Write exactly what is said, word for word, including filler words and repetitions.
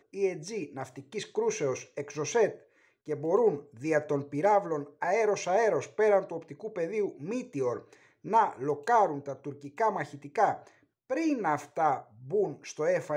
ι έι τζι ναυτικής κρούσεως Exocet και μπορούν δια των πυράβλων αέρος-αέρος πέραν του οπτικού πεδίου Meteor να λοκάρουν τα τουρκικά μαχητικά πριν αυτά μπουν στο εφ